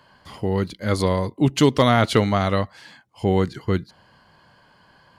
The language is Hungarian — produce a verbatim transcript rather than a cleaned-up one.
hogy ez az utcsó tanácsom mára, hogy, hogy